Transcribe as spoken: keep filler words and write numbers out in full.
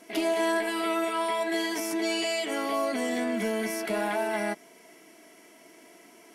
Gather on this needle in the sky.